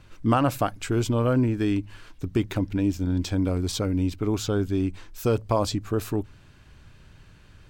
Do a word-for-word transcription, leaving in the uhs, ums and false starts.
manufacturers, not only the, the big companies, the Nintendo, the Sonys, but also the third-party peripheral